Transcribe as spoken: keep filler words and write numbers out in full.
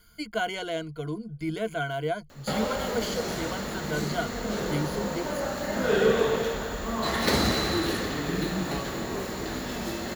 कार्यालयांकडून दिल्या जाणाऱ्या जीवनावश्यक सेवांचा दर्जा दिवसेंदिवस